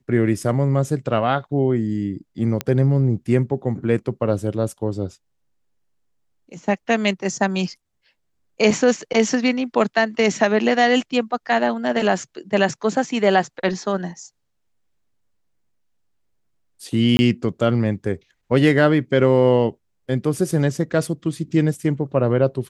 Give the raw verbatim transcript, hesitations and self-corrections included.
priorizamos más el trabajo y, y no tenemos ni tiempo completo para hacer las cosas. Exactamente, Samir. Eso es, eso es bien importante, saberle dar el tiempo a cada una de las, de las cosas y de las personas. Sí, totalmente. Oye, Gaby, pero entonces en ese caso tú sí tienes tiempo para ver a tu